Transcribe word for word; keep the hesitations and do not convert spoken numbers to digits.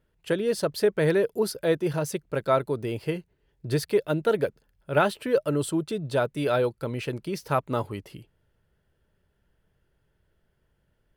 चलिए सबसे पहले उस ऐतिहासिक प्रकार को देखें जिसके अन्तर्गत राष्ट्रीय अनुसूचित जाति आयोग कमीशन की स्थापना हुई थी।